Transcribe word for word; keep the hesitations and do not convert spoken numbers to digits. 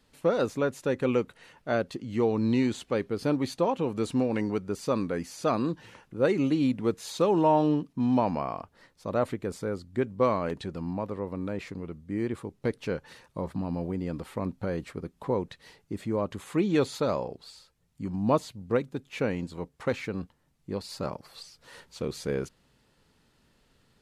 First, let's take a look at your newspapers. And we start off this morning with the Sunday Sun. They lead with "So long, Mama." South Africa says goodbye to the mother of a nation, with a beautiful picture of Mama Winnie on the front page with a quote, "If you are to free yourselves, you must break the chains of oppression yourselves." So says